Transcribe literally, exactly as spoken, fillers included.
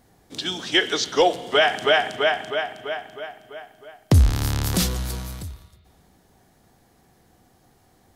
Two hitters go back, back, back, back, back, back, back, back.